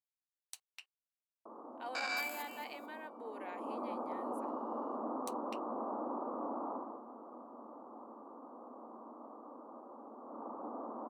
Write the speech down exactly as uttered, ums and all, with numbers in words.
Aora mayala ema rabora ahinya e Nyanza.